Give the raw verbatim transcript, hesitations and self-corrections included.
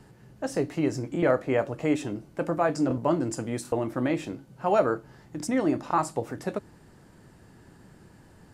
S A P is an E R P application that provides an abundance of useful information. However, it's nearly impossible for typical